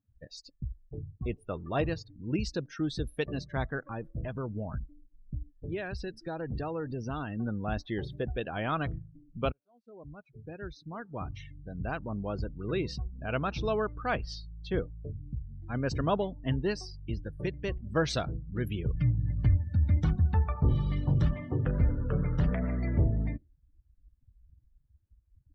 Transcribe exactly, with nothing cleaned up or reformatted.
It's the lightest, least obtrusive fitness tracker I've ever worn. Yes, it's got a duller design than last year's Fitbit Ionic, but it's also a much better smartwatch than that one was at release, at a much lower price, too. I'm Mister Mobile, and this is the Fitbit Versa review.